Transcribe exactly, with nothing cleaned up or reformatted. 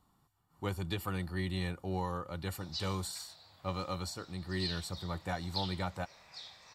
with a different ingredient or a different dose of a, of a certain ingredient or something like that. You've only got that